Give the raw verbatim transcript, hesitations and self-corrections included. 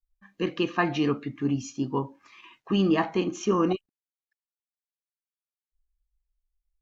perché fa il giro più turistico. Quindi attenzione.